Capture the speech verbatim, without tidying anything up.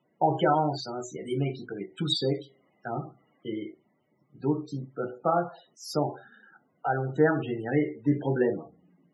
en carence, hein, il y a des mecs qui peuvent être tout secs, hein, et d'autres qui ne peuvent pas, sans, à long terme, générer des problèmes.